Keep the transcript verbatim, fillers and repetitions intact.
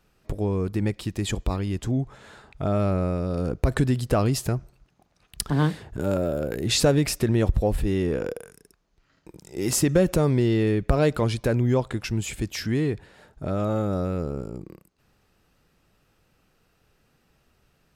pour euh, des mecs qui étaient sur Paris et tout. Euh, pas que des guitaristes. Hein. Uh-huh. Euh, et je savais que c'était le meilleur prof. Et, euh, et c'est bête, hein, mais pareil, quand j'étais à New York et que je me suis fait tuer... Euh,